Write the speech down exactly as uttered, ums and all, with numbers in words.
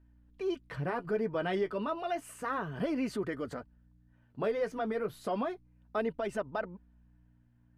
ती खराब गरी बनाइएकोमा मलाई साह्रै रिस उठेको छ। मैले यसमा मेरो समय अनि पैसा बर्बाद